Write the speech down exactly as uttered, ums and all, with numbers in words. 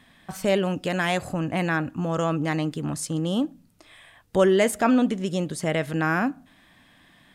θέλουν και να έχουν έναν μωρό, μια εγκυμοσύνη. Πολλές κάνουν τη δική τους έρευνα.